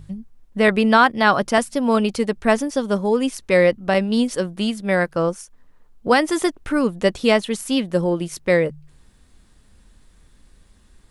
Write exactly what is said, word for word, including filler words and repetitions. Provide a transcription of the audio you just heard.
there be not now a testimony to the presence of the Holy Spirit by means of these miracles, whence is it proved that he has received the Holy Spirit?